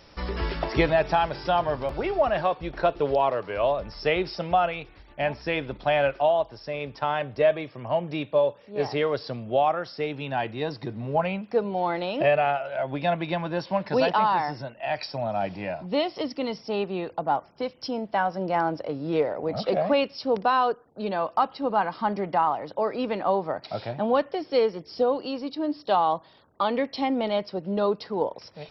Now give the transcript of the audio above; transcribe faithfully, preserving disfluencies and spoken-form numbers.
It's getting that time of summer, but we want to help you cut the water bill and save some money and save the planet all at the same time. Debbie from Home Depot yes. is here with some water-saving ideas. Good morning. Good morning. And uh, are we going to begin with this one? Because I think are. this is an excellent idea. This is going to save you about fifteen thousand gallons a year, which okay. equates to about, you know, up to about one hundred dollars or even over. Okay. And what this is, it's so easy to install, under ten minutes with no tools.